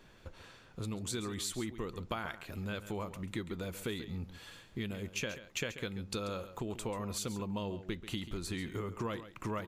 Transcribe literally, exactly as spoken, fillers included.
as an auxiliary sweeper at the back, and therefore have to be good with their feet. And you know, Cech, Cech and uh, Courtois are in a similar mould, big keepers who, who are great, great.